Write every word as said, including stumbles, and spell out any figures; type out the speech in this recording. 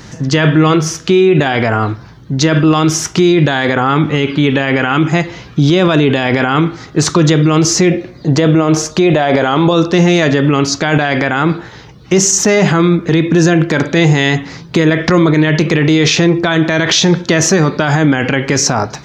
जैबलोंस्की diagram, जैबलोंस्की diagram एक ये diagram है, ये वाली डायग्राम, इसको जैबलोंस्की जैबलोंस्की डायग्राम बोलते हैं या जैबलोंस्का डायग्राम। इससे हम रिप्रेजेंट करते हैं कि इलेक्ट्रोमैग्नेटिक रेडिएशन का इंटरेक्शन कैसे होता है मैटर के साथ।